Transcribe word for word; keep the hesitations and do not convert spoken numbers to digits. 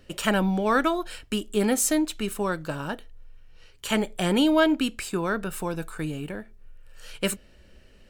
Can a mortal be innocent before God? Can anyone be pure before the Creator? If